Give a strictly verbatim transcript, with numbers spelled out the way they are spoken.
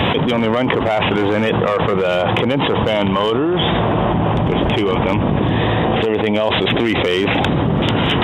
The only run capacitors in it are for the condenser fan motors. There's two of them. Everything else is three-phase.